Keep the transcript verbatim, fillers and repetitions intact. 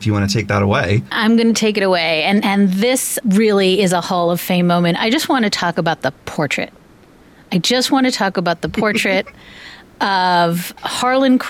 if you want to take that away. I'm going to take it away. And, and this really is a Hall of Fame moment. I just want to talk about the portrait. I just want to talk about the portrait of Harlan